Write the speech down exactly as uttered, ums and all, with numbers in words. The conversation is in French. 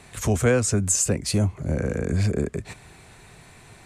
Il faut faire cette distinction. Euh,